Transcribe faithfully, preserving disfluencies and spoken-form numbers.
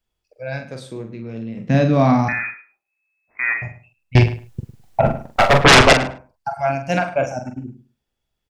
Veramente assurdi quelli. Tedo a la quarantena ha presa di